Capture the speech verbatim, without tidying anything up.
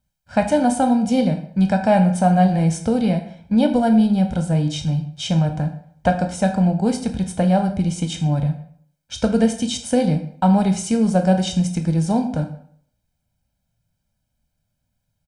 Хотя на самом деле никакая национальная история не была менее прозаичной, чем это, так как всякому гостю предстояло пересечь море. Чтобы достичь цели, а море в силу загадочности горизонта